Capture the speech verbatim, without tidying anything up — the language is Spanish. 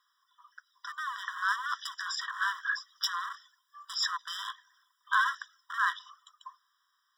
Tuve un hermano y dos hermanas, John y Sophie. Ah, vale.